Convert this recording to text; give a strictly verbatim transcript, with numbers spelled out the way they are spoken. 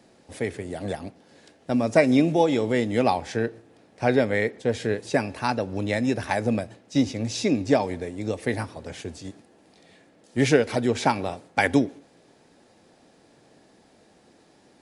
沸沸扬扬。那么在宁波有位女老师，她认为这是向她的五年级的孩子们进行性教育的一个非常好的时机，于是她就上了百度。